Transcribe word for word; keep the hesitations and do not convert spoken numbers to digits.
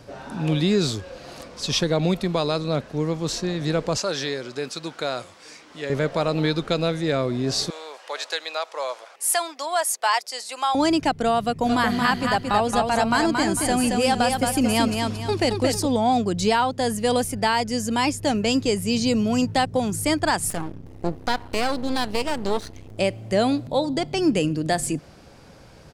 No liso, se chegar muito embalado na curva, você vira passageiro dentro do carro. E aí vai parar no meio do canavial, e isso pode terminar a prova. São duas partes de uma única prova com uma, uma rápida, rápida pausa, pausa para manutenção, manutenção e reabastecimento. reabastecimento. Um percurso longo, de altas velocidades, mas também que exige muita concentração. O papel do navegador é tão ou dependendo da situação.